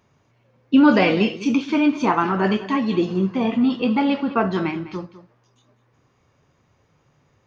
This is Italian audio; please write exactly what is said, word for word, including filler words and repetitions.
I modelli si differenziavano da dettagli degli interni e dall'equipaggiamento.